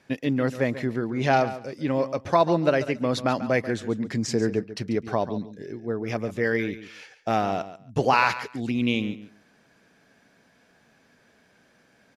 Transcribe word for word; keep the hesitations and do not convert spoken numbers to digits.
in North Vancouver, we have, you know, a problem that I think most mountain bikers wouldn't consider to, to be a problem, where we have a very uh, black leaning